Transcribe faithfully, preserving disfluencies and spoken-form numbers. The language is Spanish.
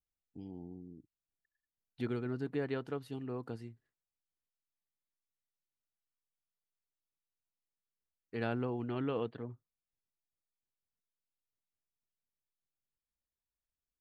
Mm, yo creo que no te quedaría otra opción luego casi. Era lo uno o lo otro.